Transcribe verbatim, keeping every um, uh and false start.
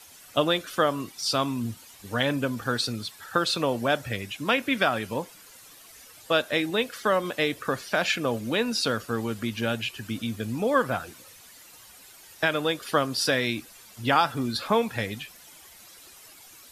A link from some random person's personal webpage might be valuable, but a link from a professional windsurfer would be judged to be even more valuable. And a link from, say, Yahoo's homepage